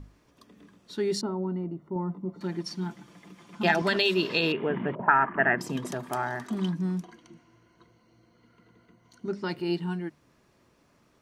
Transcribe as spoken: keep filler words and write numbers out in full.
So you saw one eighty-four. Looks like it's not. Yeah, one eighty-eight was the top that I've seen so far. Mm-hmm. Looks like eight hundred.